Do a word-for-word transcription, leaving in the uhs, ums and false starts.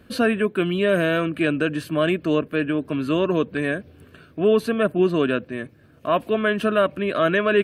सारी जो कमियां हैं उनके अंदर जिस्मानी तौर पे जो कमज़ोर होते हैं वो उससे महफूज हो जाते हैं। आपको मैं इंशाल्लाह अपनी आने वाली